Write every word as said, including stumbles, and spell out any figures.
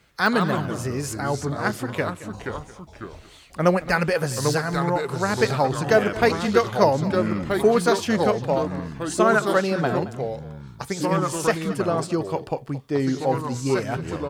Amonaz's album Africa. Africa. And I went down a bit of a Zamrock rabbit hole. So go to patreon.com forward slash True Cop Pop, sign up for any amount. I think it's going to be the second to last Your Cop Pop we do of the year.